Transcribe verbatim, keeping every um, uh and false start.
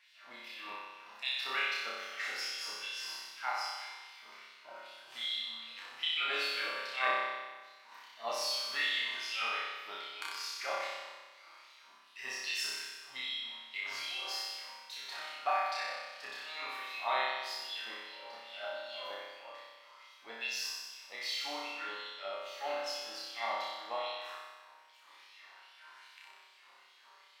we can enter into the pictures from this passage. The people of Israel at the time are really observing the Lord's judgment, his discipline. We exhort to turn back to him, to turn from the idols and giving to the loving God, with this extraordinary uh, promise of his power to provide.